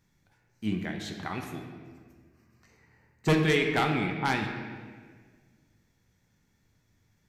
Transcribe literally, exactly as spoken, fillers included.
应该是港府。针对港女案